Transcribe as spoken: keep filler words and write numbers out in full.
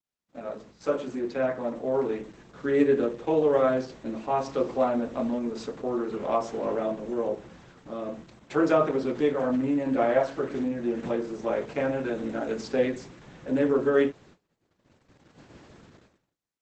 uh, such as the attack on Orly, created a polarized and hostile climate among the supporters of Ocelot around the world. Um, turns out there was a big Armenian diaspora community in places like Canada and the United States, and they were very